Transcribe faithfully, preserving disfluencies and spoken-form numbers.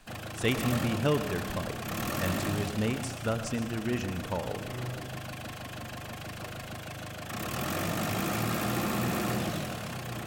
Satan beheld their plight, and to his mates thus in derision called,